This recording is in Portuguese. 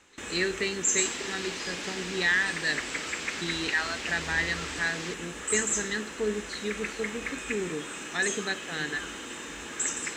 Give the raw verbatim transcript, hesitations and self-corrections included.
Eu tenho feito uma meditação guiada que ela trabalha, no caso, o pensamento positivo sobre o futuro. Olha que bacana.